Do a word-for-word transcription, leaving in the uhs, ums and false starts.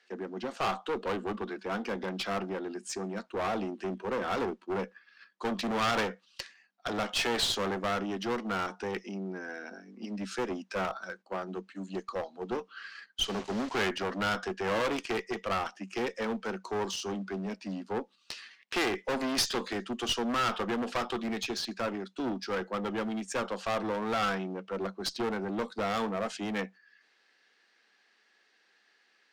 che abbiamo già fatto, e poi voi potete anche agganciarvi alle lezioni attuali in tempo reale oppure continuare all'accesso alle varie giornate in, in differita eh, quando più vi è comodo. Sono comunque giornate teoriche e pratiche, è un percorso impegnativo che ho visto che tutto sommato abbiamo fatto di necessità virtù, cioè quando abbiamo iniziato a farlo online per la questione del lockdown, alla fine